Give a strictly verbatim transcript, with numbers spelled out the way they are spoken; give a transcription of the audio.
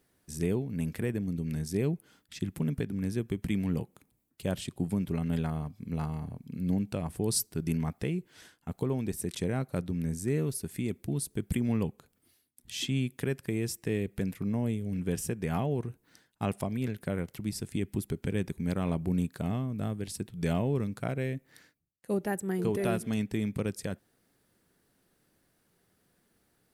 Dumnezeu, ne încredem în Dumnezeu și îl punem pe Dumnezeu pe primul loc. Chiar și cuvântul la noi la, la nuntă a fost din Matei, acolo unde se cerea ca Dumnezeu să fie pus pe primul loc. Și cred că este pentru noi un verset de aur al familiei care ar trebui să fie pus pe perete, cum era la bunica, da? Versetul de aur în care căutați mai, căutați întâi. mai întâi împărăția.